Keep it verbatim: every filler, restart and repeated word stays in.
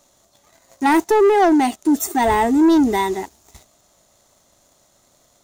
Látom, jól meg tudsz felelni mindenre.